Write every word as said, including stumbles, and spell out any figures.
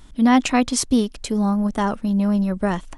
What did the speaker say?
Do not try to speak too long without renewing your breath.